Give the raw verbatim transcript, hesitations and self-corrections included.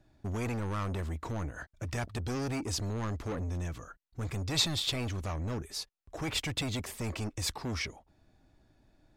waiting around every corner, adaptability is more important than ever. When conditions change without notice, quick strategic thinking is crucial.